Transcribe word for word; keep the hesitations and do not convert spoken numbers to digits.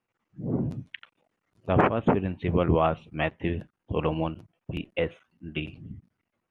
The first principal was Matthew Solomon, P. H. D.